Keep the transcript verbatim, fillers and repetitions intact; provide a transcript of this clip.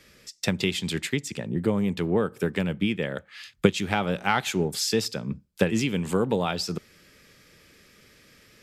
temptations or treats again. You're going into work, they're going to be there, but you have an actual system that is even verbalized to the